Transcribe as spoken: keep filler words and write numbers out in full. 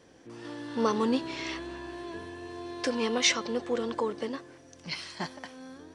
মামনি, তুমি আমার স্বপ্ন পূরণ করবে না?